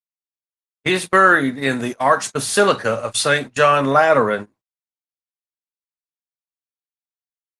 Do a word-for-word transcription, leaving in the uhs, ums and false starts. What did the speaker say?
He is buried in the Archbasilica of Saint John Lateran.